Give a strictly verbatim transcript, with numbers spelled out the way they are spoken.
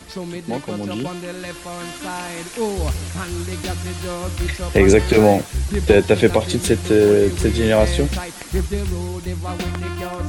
Exactement. T'as, t'as fait partie de cette, euh, de cette génération?